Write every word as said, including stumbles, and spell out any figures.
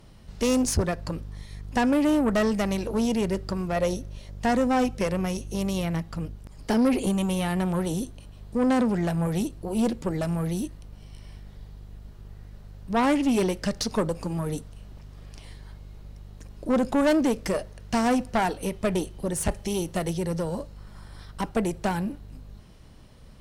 தேன் சுரக்கும். தமிழே உடல்தனில் உயிர் இருக்கும் வரை தருவாய் பெருமை இனி எனக்கும். தமிழ் இனிமையான மொழி, உணர்வுள்ள மொழி, உயிர்ப்புள்ள மொழி, வாழ்வியலை கற்றுக் கொடுக்கும் மொழி. ஒரு குழந்தைக்கு தாய்ப்பால் எப்படி ஒரு சக்தியை தருகிறதோ அப்படித்தான்